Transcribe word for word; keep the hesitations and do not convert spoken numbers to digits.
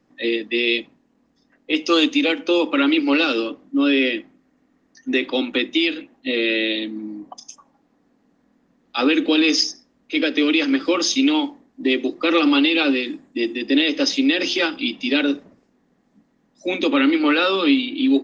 eh, de esto de tirar todos para el mismo lado, no de, de competir, eh, a ver cuál es, qué categoría es mejor, sino de buscar la manera de, de, de tener esta sinergia y tirar juntos para el mismo lado y, y